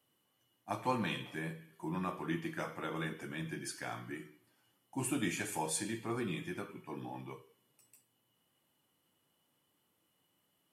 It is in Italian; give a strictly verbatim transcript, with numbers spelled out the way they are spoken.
Attualmente, con una politica prevalentemente di scambi, custodisce fossili provenienti da tutto il mondo.